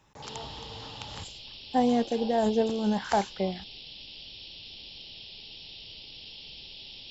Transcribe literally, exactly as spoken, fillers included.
А я тогда живу на Харпе.